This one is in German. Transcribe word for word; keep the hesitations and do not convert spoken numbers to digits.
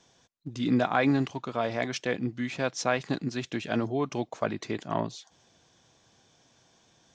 Die in der eigenen Druckerei hergestellten Bücher zeichneten sich durch eine hohe Druckqualität aus.